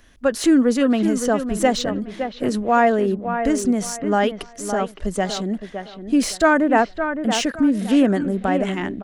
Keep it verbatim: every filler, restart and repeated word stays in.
But soon resuming his self-possession, his wily, business-like self-possession, he started up and shook me vehemently by the hand.